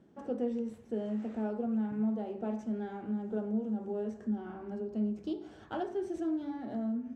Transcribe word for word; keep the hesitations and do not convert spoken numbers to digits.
To też jest taka ogromna moda i parcie na, na glamour, na błysk, na, na złote nitki, ale w tym sezonie